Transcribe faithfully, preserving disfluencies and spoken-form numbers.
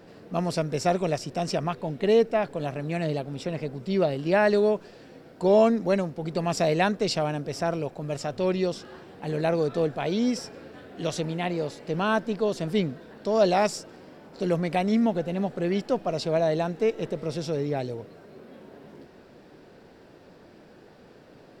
Vamos a empezar con las instancias más concretas, con las reuniones de la Comisión Ejecutiva del Diálogo, con, bueno, un poquito más adelante ya van a empezar los conversatorios a lo largo de todo el país, los seminarios temáticos, en fin, todas las, todos los mecanismos que tenemos previstos para llevar adelante este proceso de diálogo.